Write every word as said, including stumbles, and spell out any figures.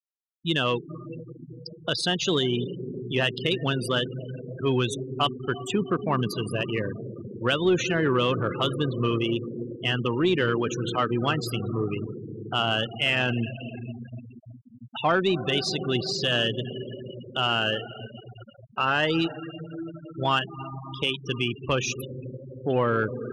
you know, essentially you had Kate Winslet, who was up for two performances that year. Revolutionary Road, her husband's movie, and The Reader, which was Harvey Weinstein's movie. Uh, and Harvey basically said, uh, I want Kate to be pushed for